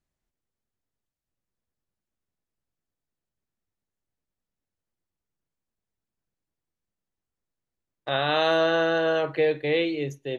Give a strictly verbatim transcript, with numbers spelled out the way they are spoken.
Ah, ok, ok, este,